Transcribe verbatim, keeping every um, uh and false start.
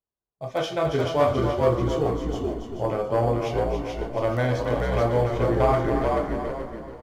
Affascinante il sguardo di fuori di sole, ora dolce, ora mesto, ora gonfio di lacrime,